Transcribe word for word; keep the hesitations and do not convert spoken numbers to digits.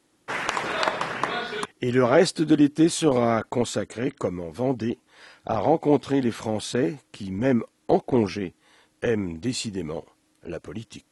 Et le reste de l'été sera consacré, comme en Vendée, à rencontrer les Français qui, même en congé, aiment décidément la politique.